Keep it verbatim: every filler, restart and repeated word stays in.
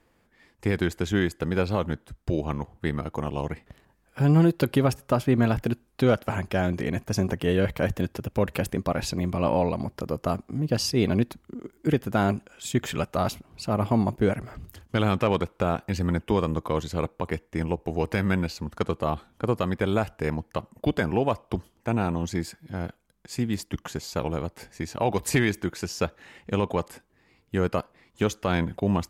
tietyistä syistä. Mitä sä oot nyt puuhannut viime aikoina, Lauri? No nyt on kivasti taas viimein lähtenyt työt vähän käyntiin, että sen takia ei ole ehkä ehtinyt tätä podcastin parissa niin paljon olla, mutta tota, mikäs siinä? Nyt yritetään syksyllä taas saada homma pyörimään. Meillähän on tavoite tämä ensimmäinen tuotantokausi saada pakettiin loppuvuoteen mennessä, mutta katsotaan, katsotaan miten lähtee, mutta kuten luvattu, tänään on siis äh, sivistyksessä olevat, siis aukot sivistyksessä elokuvat, joita jostain kummasta